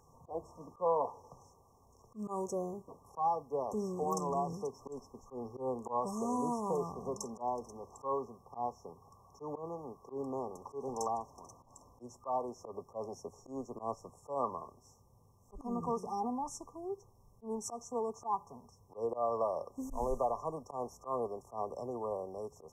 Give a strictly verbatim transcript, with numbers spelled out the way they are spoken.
Thanks for the call. Mulder. Five deaths, mm. four in the last six weeks between here and Boston. Oh. In each case, the victim dies in the throes of passion. Two women and three men, including the last one. Each body showed the presence of huge amounts of pheromones. The chemicals mm. animals secrete? You mean sexual attractant? Radar love. Only about a hundred times stronger than found anywhere in nature.